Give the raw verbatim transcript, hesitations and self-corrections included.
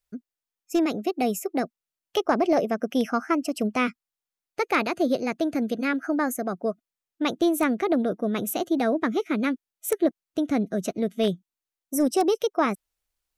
Duy Mạnh viết đầy xúc động. Kết quả bất lợi và cực kỳ khó khăn cho chúng ta. Tất cả đã thể hiện là tinh thần Việt Nam không bao giờ bỏ cuộc. Mạnh tin rằng các đồng đội của Mạnh sẽ thi đấu bằng hết khả năng, sức lực, tinh thần ở trận lượt về. Dù chưa biết kết quả,